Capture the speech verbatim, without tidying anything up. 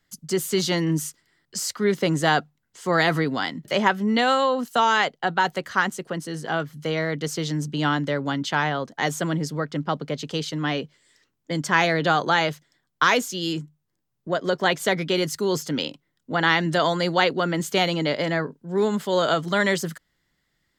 decisions screw things up for everyone. They have no thought about the consequences of their decisions beyond their one child. As someone who's worked in public education my entire adult life, I see what look like segregated schools to me when I'm the only white woman standing in a, in a room full of learners of